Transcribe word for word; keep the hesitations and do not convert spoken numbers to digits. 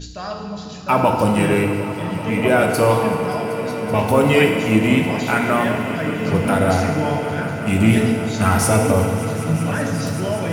agbakọnyere iri atọ gbakọnye iri anọ pụtara iri na asatọ.